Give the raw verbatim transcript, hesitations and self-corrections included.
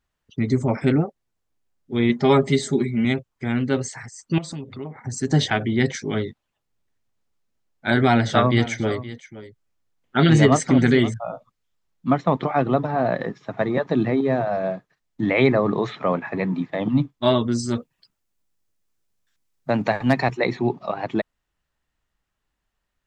نضيفة وحلوة. وطبعا في سوق هناك الكلام ده، بس حسيت مرسى مطروح حسيتها شعبيات شوية، قلب على شعبيات اه، شوية، عاملة زي هي مرسى الإسكندرية. مطروح مرسى مطروح اغلبها السفريات اللي هي العيله والاسره والحاجات دي، فاهمني؟ اه بالظبط. فانت هناك هتلاقي سوق، او هتلاقي